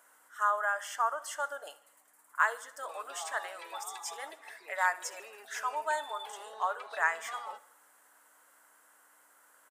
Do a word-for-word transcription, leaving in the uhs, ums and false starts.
হাওড়া শরৎ সদনে আয়োজিত অনুষ্ঠানে উপস্থিত ছিলেন রাজ্যের সমবায় মন্ত্রী অরূপ রায় সহ